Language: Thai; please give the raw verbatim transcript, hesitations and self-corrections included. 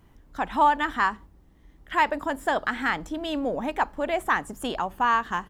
ขอโทษนะคะใครเป็นคนเสิร์ฟอาหารที่มีหมูให้กับผู้โดยสารสิบสี่อัลฟาคะ